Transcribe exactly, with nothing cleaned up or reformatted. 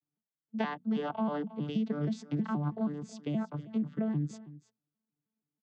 that we are all leaders in our own sphere of influence.